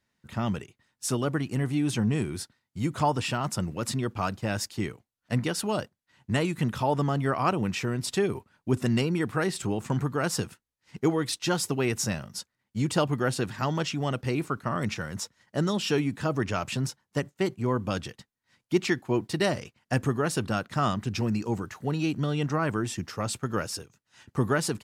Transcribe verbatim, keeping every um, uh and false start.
Comedy, celebrity interviews, or news, you call the shots on what's in your podcast queue. And guess what? Now you can call them on your auto insurance too, with the Name Your Price tool from Progressive. It works just the way it sounds. You tell Progressive how much you want to pay for car insurance, and they'll show you coverage options that fit your budget. Get your quote today at Progressive dot com to join the over twenty-eight million drivers who trust Progressive. Progressive